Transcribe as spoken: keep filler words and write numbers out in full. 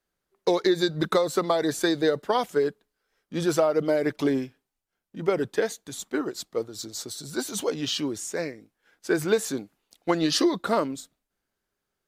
Or is it because somebody say they're a prophet, you just automatically, you better test the spirits, brothers and sisters. This is what Yeshua is saying. It says, listen, when Yeshua comes,